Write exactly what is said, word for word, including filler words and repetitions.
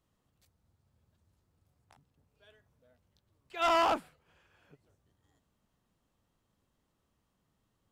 Better. Better. Go!